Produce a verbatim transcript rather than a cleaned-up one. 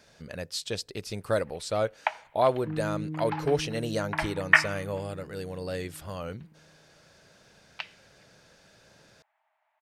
And it's just, it's incredible. So I would um, I would caution any young kid on saying, oh, I don't really want to leave home.